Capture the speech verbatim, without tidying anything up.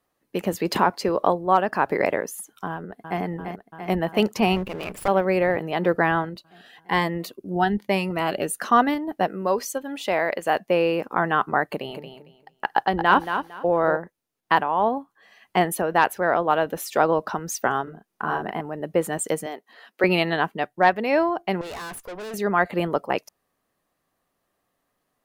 because we talk to a lot of copywriters um, and in the think tank and the accelerator and the underground. And one thing that is common that most of them share is that they are not marketing enough, enough or at all. And so that's where a lot of the struggle comes from. Um, and when the business isn't bringing in enough revenue, and we ask, well, what does your marketing look like?